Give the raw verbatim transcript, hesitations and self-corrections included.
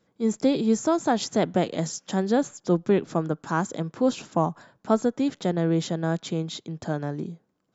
Instead he saw such setback as chances to break from the past and pushed for positive generational change internally